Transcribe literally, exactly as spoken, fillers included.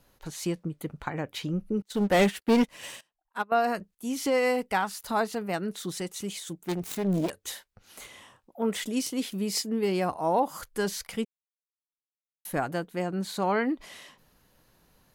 passiert mit dem Palatschinken zum Beispiel. Aber diese Gasthäuser werden zusätzlich subventioniert. Und schließlich wissen wir ja auch, dass Kritiker gefördert werden sollen.